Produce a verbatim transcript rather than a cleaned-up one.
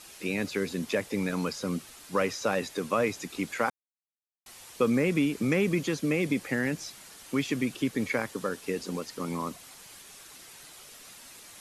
The answer is injecting them with some rice-sized device to keep track. But maybe, maybe, just maybe, parents, we should be keeping track of our kids and what's going on.